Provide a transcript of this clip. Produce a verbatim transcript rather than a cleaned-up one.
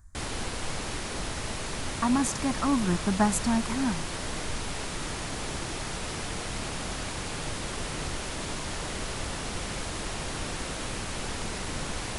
I must get over it the best I can.